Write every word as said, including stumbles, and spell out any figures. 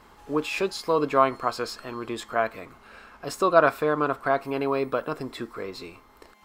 which should slow the drawing process and reduce cracking. I still got a fair amount of cracking anyway, but nothing too crazy.